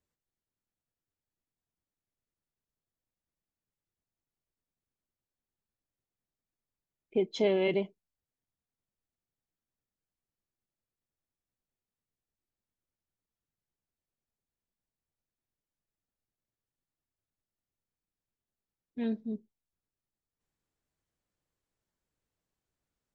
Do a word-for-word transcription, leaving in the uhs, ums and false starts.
Qué chévere. Ujú.